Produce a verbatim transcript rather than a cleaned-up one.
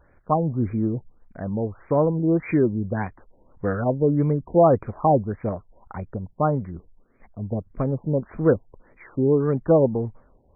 find with you, and most solemnly assure you that, wherever you may try to hide yourself, I can find you, and that punishment swift, sure, and terrible